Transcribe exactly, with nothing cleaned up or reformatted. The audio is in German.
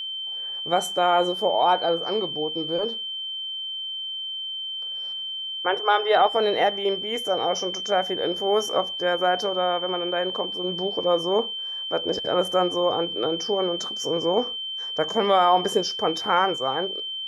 was da so vor Ort alles angeboten wird. Manchmal haben die auch von den Airbnbs dann auch schon total viel Infos auf der Seite oder wenn man dann dahin kommt, so ein Buch oder so, was nicht alles dann so an, an Touren und Trips und so. Da können wir auch ein bisschen spontan sein.